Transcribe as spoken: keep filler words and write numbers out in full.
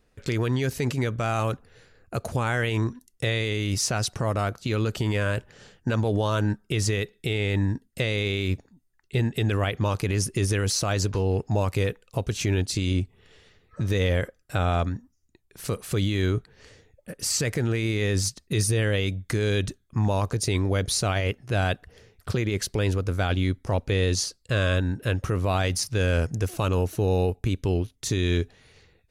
When you're thinking about acquiring a SaaS product, you're looking at, number one, is it in a in in the right market? Is is there a sizable market opportunity there um, for for you? Secondly, is is there a good marketing website that clearly explains what the value prop is and and provides the the funnel for people to